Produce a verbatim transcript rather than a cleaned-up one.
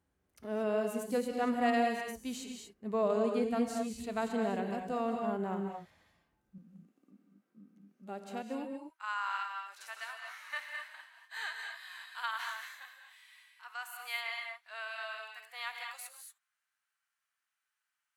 zjistil, že tam hraje spíš, nebo lidi tančí převážně na ragaton a na bačadu a bačada. a, a vlastně tak to nějak jako